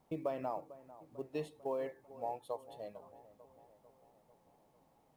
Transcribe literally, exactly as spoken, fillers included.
by now, Buddhist poet monks of China.